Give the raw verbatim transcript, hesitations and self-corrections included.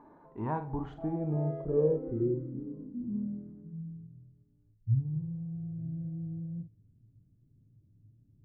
як бурштину кроплі.